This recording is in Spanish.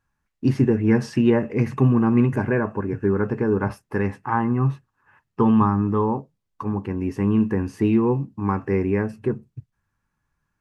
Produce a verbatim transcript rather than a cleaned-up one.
Y si te fijas, sí e- es como una mini carrera, porque figúrate que duras tres años tomando, como quien dice, en intensivo, materias que